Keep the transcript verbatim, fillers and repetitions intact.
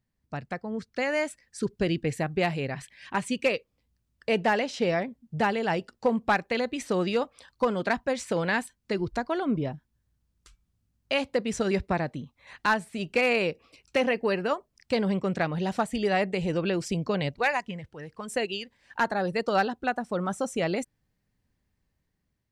Parta con ustedes sus peripecias viajeras. Así que eh, dale share, dale like, comparte el episodio con otras personas. ¿Te gusta Colombia? Este episodio es para ti. Así que te recuerdo que nos encontramos en las facilidades de G W cinco Network, a quienes puedes conseguir a través de todas las plataformas sociales.